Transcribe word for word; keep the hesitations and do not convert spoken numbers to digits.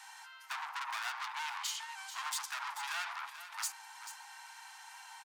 propagando el virus. Vamos a estarlo cuidando.